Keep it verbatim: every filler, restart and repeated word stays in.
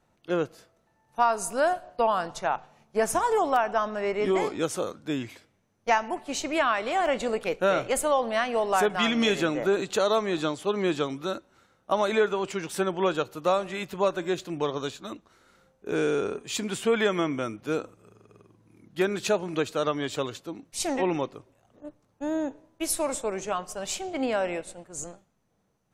Evet. Fazlı Doğança. Yasal yollardan mı verildi? Yok, yasal değil. Yani bu kişi bir aileye aracılık etti. He. Yasal olmayan yollardan verildi. Sen bilmeyeceksin, hiç aramayacaksın, sormayacaksın. Ama ileride o çocuk seni bulacaktı. Daha önce itibata geçtim bu arkadaşının. Ee, şimdi söyleyemem ben de. Kendi çapımda işte aramaya çalıştım. Şimdi, olmadı. Bir soru soracağım sana. Şimdi niye arıyorsun kızını?